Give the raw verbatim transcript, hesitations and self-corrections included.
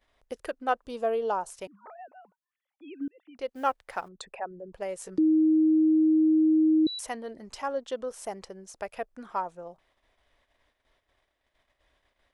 It could not be very lasting. He did not come to Camden Place and send an intelligible sentence by Captain Harville.